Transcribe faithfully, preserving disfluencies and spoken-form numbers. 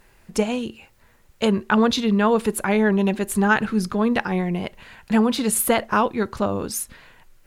day. And I want you to know if it's ironed and if it's not, who's going to iron it. And I want you to set out your clothes.